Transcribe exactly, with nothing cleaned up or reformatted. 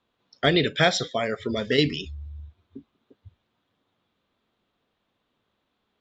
I need a pacifier for my baby.